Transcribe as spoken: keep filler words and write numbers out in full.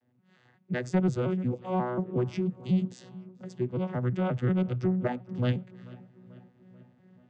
Next episode, you are what you eat. I speak with a Harvard doctorate at the direct link.